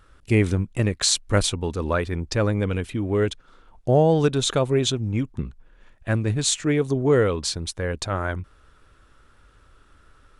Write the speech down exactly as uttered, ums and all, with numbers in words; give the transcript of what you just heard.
gave them inexpressible delight in telling them in a few words all the discoveries of Newton and the history of the world since their time.